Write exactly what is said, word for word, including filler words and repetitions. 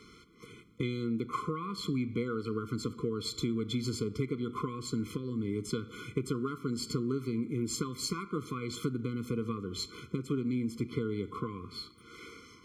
And the cross we bear is a reference, of course, to what Jesus said, take up your cross and follow me. It's a it's a reference to living in self-sacrifice for the benefit of others. That's what it means to carry a cross.